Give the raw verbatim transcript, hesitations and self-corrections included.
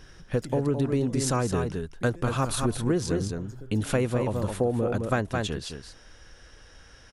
had already been decided, and perhaps with reason, in favor of the former advantages.